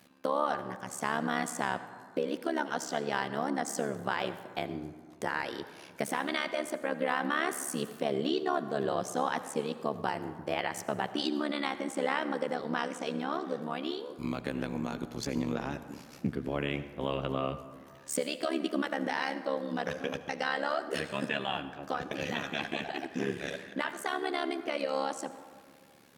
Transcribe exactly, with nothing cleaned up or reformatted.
Thor na kasama sa pelikulang Australiano na Survive and Die. Kasama natin sa programa si Felino Doloso at si Rico Banderas. Pabatiin muna natin sila. Magandang umaga sa inyo. Good morning. Magandang umaga po sa inyong lahat. Good morning. Hello, hello. Si Rico, hindi ko matandaan kung marunong Tagalog. Konti lang. Konti lang. Nakasama namin kayo sa